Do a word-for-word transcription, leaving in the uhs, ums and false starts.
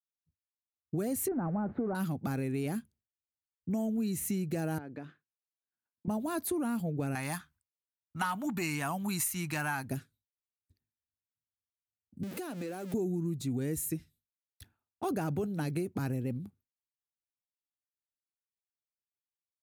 wee sị na nwa atụrụ ahụ kparịrị ya n'ọnwa isii gara aga. Ma nwa atụrụ ahụ gwara ya na amụbeghị ya ọnwa isii gara aga. Nke a mere agụ owuru ji wee sị, ọ ga-abụ nna gị kparịrị m.